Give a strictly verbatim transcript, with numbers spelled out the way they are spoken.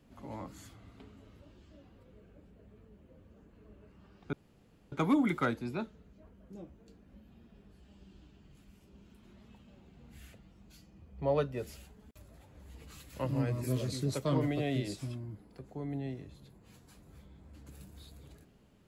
Класс. Это вы увлекаетесь, да? Да. Молодец. Ага, ну, это даже такое у меня есть. Такое у меня есть.